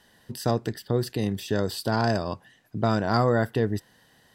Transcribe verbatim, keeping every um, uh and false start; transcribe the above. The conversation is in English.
Celtics postgame show style about an hour after every